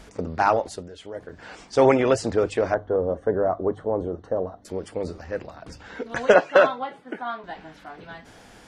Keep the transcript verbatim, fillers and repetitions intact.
for the balance of this record. So when you listen to it, you'll have to uh, figure out which ones are the taillights and which ones are the headlights. Well, which song, what's the song that comes from? Do you mind?